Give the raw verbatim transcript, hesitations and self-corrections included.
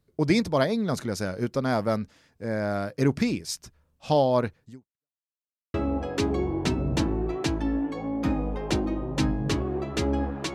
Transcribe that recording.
och det är inte bara England skulle jag säga, utan även eh, europeiskt, har gjort.